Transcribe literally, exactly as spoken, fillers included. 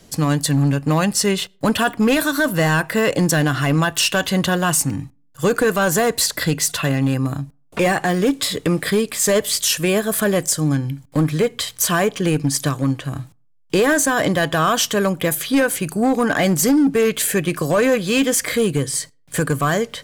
neunzehnhundertneunzig und hat mehrere Werke in seiner Heimatstadt hinterlassen. Rückel war selbst Kriegsteilnehmer. Er erlitt im Krieg selbst schwere Verletzungen und litt zeitlebens darunter. Er sah in der Darstellung der vier Figuren ein Sinnbild für die Gräuel jedes Krieges, für Gewalt,